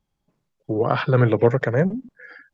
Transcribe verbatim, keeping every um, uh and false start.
واحلى من اللي بره كمان.